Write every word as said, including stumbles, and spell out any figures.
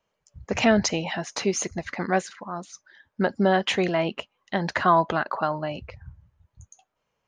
The county has two significant reservoirs, McMurtry Lake and Carl Blackwell Lake.